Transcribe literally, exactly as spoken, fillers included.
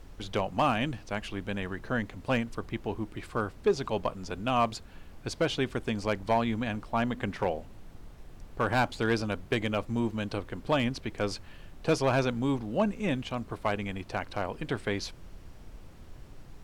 don't mind. It's actually been a recurring complaint for people who prefer physical buttons and knobs, especially for things like volume and climate control. Perhaps there isn't a big enough movement of complaints because Tesla hasn't moved one inch on providing any tactile interface